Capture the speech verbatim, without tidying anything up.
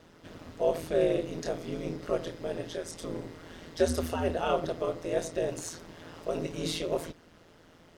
of uh, interviewing project managers to just to find out about their stance on the issue of